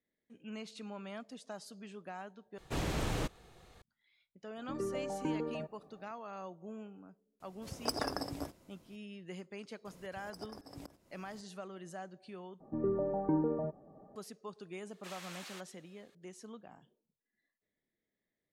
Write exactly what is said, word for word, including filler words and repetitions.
neste momento, está subjugado pelo... Então, eu não sei se aqui em Portugal há alguma, algum sítio em que, de repente, é considerado, é mais desvalorizado que outro. Se fosse portuguesa, provavelmente ela seria desse lugar.